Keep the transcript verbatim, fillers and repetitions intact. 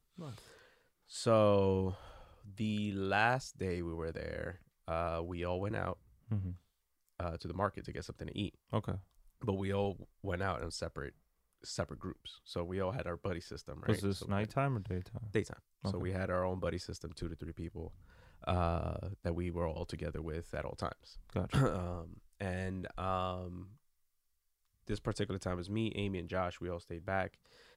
Nice. So the last day we were there, uh, we all went out mm-hmm. uh, to the market to get something to eat. Okay. But we all went out in separate separate groups. So we all had our buddy system, right? Was this so nighttime or daytime? Daytime. Okay. So we had our own buddy system, two to three people uh, that we were all together with at all times. Gotcha. um, and um, this particular time was me, Amy, and Josh. We all stayed back.